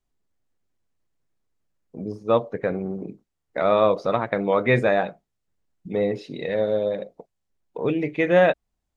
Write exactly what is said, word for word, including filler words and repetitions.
بالظبط كان. اه بصراحة كان معجزة يعني. ماشي. آه قول لي كده.